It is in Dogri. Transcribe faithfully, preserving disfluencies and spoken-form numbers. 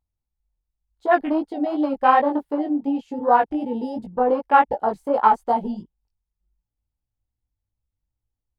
झगड़े झमेलें कारण फिल्म दी शुरुआती रिलीज बड़े घट्ट अरसे आस्तै ही।